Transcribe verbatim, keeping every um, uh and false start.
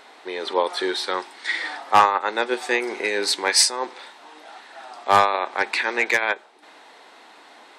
me as well too. So uh, another thing is my sump. Uh, I kind of got